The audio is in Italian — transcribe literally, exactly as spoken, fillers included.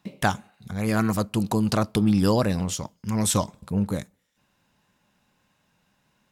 magari avranno fatto un contratto migliore, non lo so, non lo so, comunque